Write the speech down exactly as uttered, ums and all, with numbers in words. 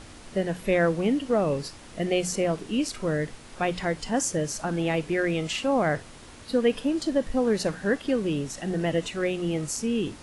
Then a fair wind rose, and they sailed eastward by Tartessus on the Iberian shore, till they came to the Pillars of Hercules and the Mediterranean Sea.